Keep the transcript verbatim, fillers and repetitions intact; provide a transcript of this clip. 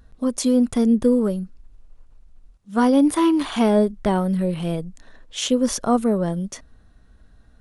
What do you intend doing? Valentine held down her head. She was overwhelmed.